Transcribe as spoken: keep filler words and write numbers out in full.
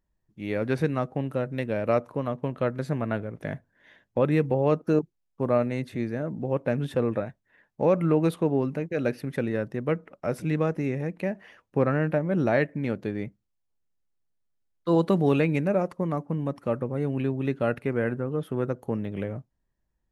ये अब जैसे नाखून काटने का है, रात को नाखून काटने से मना करते हैं। और ये बहुत पुरानी चीज़ है, बहुत टाइम से चल रहा है। और लोग इसको बोलते हैं कि लक्ष्मी चली जाती है, बट असली बात ये है क्या, पुराने टाइम में लाइट नहीं होती थी। तो वो तो बोलेंगे ना रात को नाखून मत काटो भाई, उंगली उंगली काट के बैठ जाओगे, सुबह तक खून निकलेगा।